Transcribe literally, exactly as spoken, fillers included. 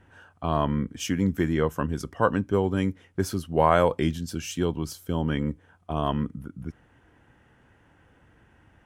um, shooting video from his apartment building. This was while Agents of S H I E L D was filming um, the, the